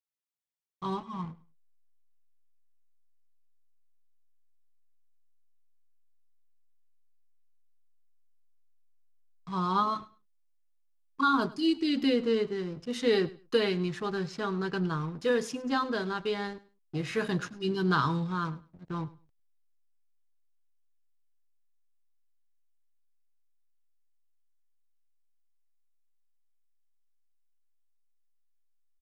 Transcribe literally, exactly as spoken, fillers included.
哦，哦，啊，对对对对对，就是对你说的，像那个馕，就是新疆的那边也是很出名的馕哈，那种。